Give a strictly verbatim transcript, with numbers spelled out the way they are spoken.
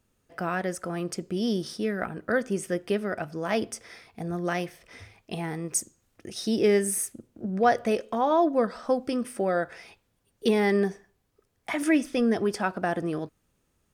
God is going to be here on earth. He's the giver of light and the life, and he is what they all were hoping for in everything that we talk about in the Old